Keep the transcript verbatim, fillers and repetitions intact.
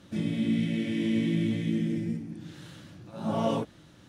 Thee.